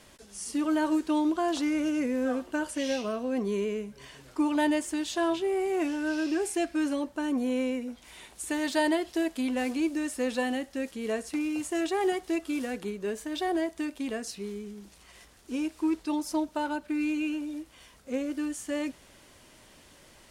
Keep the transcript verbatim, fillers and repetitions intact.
Sur la route ombragée par ces verts marronniers, court l'ânesse chargée de ses pesants paniers. C'est Jeannette qui la guide, c'est Jeannette qui la suit, c'est Jeannette qui la guide, c'est Jeannette qui la suit. Écoutons son parapluie et de ses